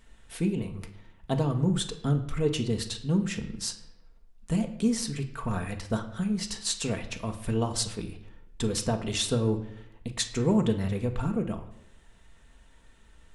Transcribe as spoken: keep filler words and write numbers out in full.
feeling, and our most unprejudiced notions, there is required the highest stretch of philosophy to establish so extraordinary a paradigm.